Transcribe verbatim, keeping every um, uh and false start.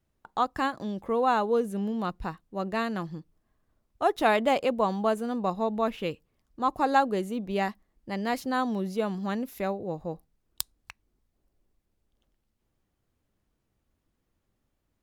ɔka nkuro a wozi mu mapa wɔ Ghana ho. Otware dɛ ibɔ mbɔdze no bɔ hɔ bɔhwɛ Makola Guezibia na National Museum hɔn fɛw wɔ hɔ.